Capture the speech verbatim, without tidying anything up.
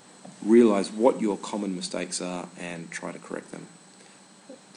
Realize what your common mistakes are and try to correct them.